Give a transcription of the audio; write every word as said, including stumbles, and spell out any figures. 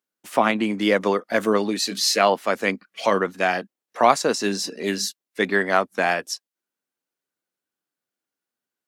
finding the ever, ever elusive self, I think part of that process is, is figuring out that